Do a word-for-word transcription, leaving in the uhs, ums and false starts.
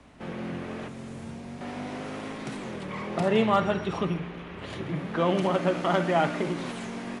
अरे माधर चोद गऊ माधर कहाँ से आ गई।